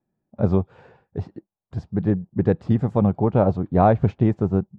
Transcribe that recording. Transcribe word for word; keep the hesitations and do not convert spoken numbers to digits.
Also ich, das mit, dem, mit der Tiefe von Ricotta, also ja, ich verstehe es, dass er